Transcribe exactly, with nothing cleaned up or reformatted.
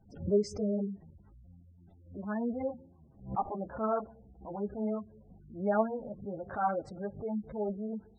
They stand behind you, up on the curb, away from you, yelling if there's a car that's drifting toward you,